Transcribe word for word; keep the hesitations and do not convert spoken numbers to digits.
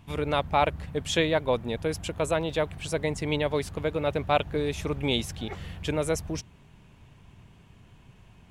na park przy Jagodnie. To jest przekazanie działki przez Agencję Mienia Wojskowego na ten park śródmiejski, czy na zespół